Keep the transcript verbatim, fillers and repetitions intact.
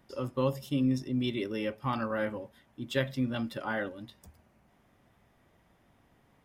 of both kings immediately upon arrival, ejecting them to Ireland.